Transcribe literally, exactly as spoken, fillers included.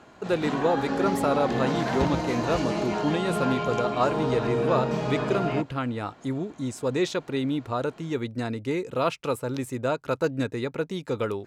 ದಲ್ಲಿರುವ ವಿಕ್ರಮ್ ಸಾರಾಭಾಯಿ ವ್ಯೋಮ ಕೇಂದ್ರ ಮತ್ತು ಪುಣೆಯ ಸಮೀಪದ ಆರ್ವಿಯಲ್ಲಿರುವ ವಿಕ್ರಮ್ ಬೂಠಾಣ್ಯ ಇವು ಈ ಸ್ವದೇಶ ಪ್ರೇಮಿ ಭಾರತೀಯ ವಿಜ್ಞಾನಿಗೆ ರಾಷ್ಟ್ರ ಸಲ್ಲಿಸಿದ ಕೃತಜ್ಞತೆಯ ಪ್ರತೀಕಗಳು.